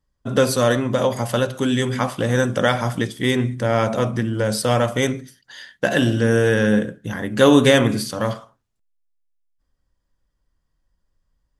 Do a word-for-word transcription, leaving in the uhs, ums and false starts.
ده سهرين بقى وحفلات كل يوم حفلة هنا، انت رايح حفلة فين، انت هتقضي السهرة فين. لا ال يعني الجو جامد الصراحة.